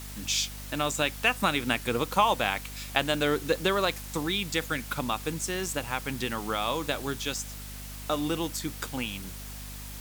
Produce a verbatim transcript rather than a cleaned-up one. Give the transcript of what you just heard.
And I was like, that's not even that good of a callback. And then there there were like three different comeuffances that happened in a row that were just a little too clean.